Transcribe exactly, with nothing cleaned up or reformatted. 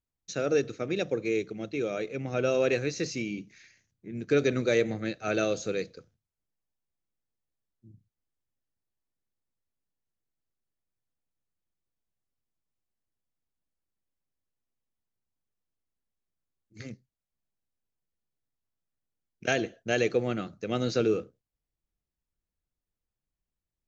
saber de tu familia porque, como te digo, hemos hablado varias veces y creo que nunca habíamos me- hablado sobre esto. Dale, dale, cómo no. Te mando un saludo.